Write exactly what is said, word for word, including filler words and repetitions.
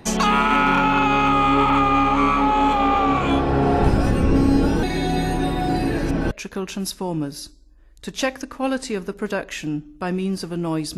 Electrical transformers to check the quality of the production by means of a noise